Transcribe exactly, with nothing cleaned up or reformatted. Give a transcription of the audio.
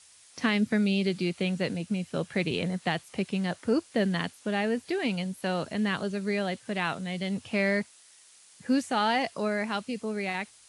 time for me to do things that make me feel pretty. And if that's picking up poop, then that's what I was doing. And so, and that was a reel I put out, and I didn't care who saw it or how people reacted